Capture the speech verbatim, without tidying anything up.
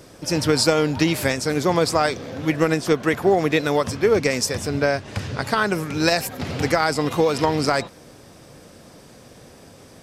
Into a zone defence, and it was almost like we'd run into a brick wall and we didn't know what to do against it. And uh, I kind of left the guys on the court as long as I